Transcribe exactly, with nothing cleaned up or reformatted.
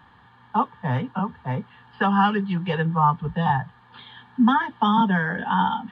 Okay, okay. So how did you get involved with that? My father, uh,